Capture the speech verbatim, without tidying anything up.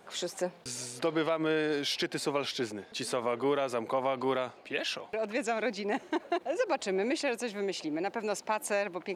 Wszyscy. Zdobywamy szczyty Suwalszczyzny. Cisowa Góra, Zamkowa Góra. Pieszo. Odwiedzam rodzinę. Zobaczymy. Myślę, że coś wymyślimy. Na pewno spacer, bo pięknie